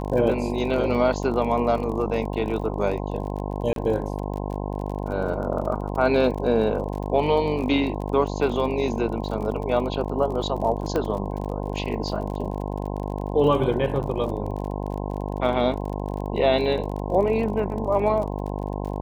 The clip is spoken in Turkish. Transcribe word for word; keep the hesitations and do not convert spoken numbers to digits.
Evet. Sizin yine evet. üniversite zamanlarınızda denk geliyordur belki. Evet. Ee, hani e, onun bir dört sezonunu izledim sanırım. Yanlış hatırlamıyorsam altı sezon muydu? Bir şeydi sanki. Olabilir, net hatırlamıyorum. Hı hı. Yani onu izledim ama